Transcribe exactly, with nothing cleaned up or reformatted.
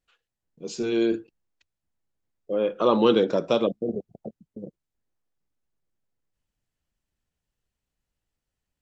C'est, ouais, à la moindre incartade, la moindre-